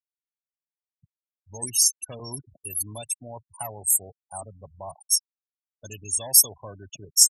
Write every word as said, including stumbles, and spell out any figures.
Voice code is much more powerful out of the box, but it is also harder to extend.